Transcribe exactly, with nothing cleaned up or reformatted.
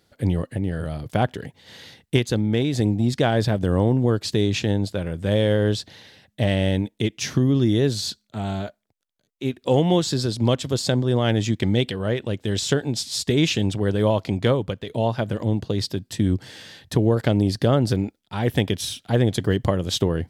in your in your uh, factory. It's amazing. These guys have their own workstations that are theirs, and it truly is. Uh, it almost is as much of assembly line as you can make it, right? Like there's certain stations where they all can go, but they all have their own place to to to work on these guns, and I think it's I think it's a great part of the story.